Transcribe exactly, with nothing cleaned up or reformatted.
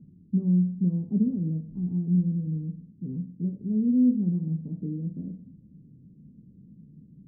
No, no, I don't like that. I, I, no, no, no, no. Like, languages are not my forte, that's why.